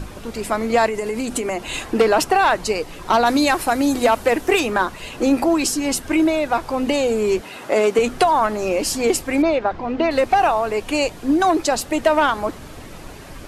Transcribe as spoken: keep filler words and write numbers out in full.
Tutti i familiari delle vittime della strage, alla mia famiglia per prima, in cui si esprimeva con dei, eh, dei toni e si esprimeva con delle parole che non ci aspettavamo.